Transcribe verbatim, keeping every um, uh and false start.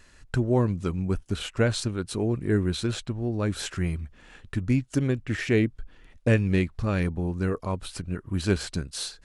to warm them with the stress of its own irresistible life stream, to beat them into shape and make pliable their obstinate resistance.